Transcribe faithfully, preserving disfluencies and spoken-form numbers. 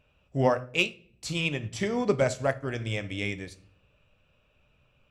who are eighteen and two, the best record in the N B A this